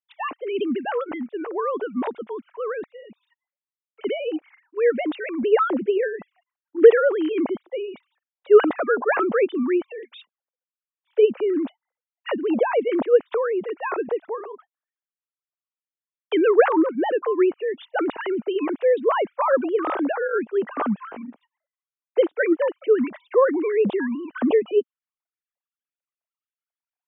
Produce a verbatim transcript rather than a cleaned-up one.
Fascinating developments in the world of multiple sclerosis. Today, we're venturing beyond the Earth, literally into space, to uncover groundbreaking research. Stay tuned as we dive into a story that's out of this world. In the realm of medical research, sometimes the answers lie far beyond our earthly confines. This brings us to an extraordinary journey undertaken